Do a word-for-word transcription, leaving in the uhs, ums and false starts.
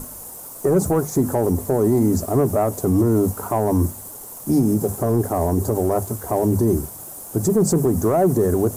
In this worksheet called Employees, I'm about to move column E, the phone column, to the left of column D. But you can simply drag data with